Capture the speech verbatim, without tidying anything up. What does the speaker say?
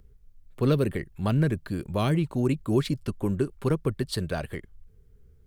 புலவர்கள் மன்னருக்கு வாழி கூறிக் கோஷித்துக் கொண்டு புறப்பட்டுச் சென்றார்கள்.